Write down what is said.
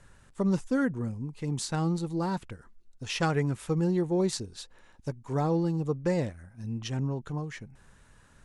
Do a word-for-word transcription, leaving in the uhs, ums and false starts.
From the third room came sounds of laughter, the shouting of familiar voices, the growling of a bear, and general commotion.